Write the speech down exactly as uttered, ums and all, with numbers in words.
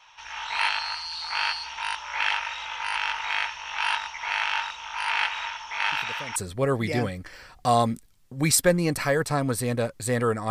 Defenses. What are we yeah. doing? Um, we spend the entire time with Xander, Xander and